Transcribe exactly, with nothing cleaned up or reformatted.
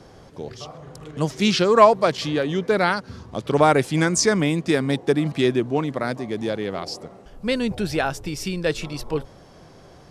L'Officio Europa ci aiuterà a trovare finanziamenti e a mettere in piedi buone pratiche di aree vaste. Meno entusiasti i sindaci di Spoltore.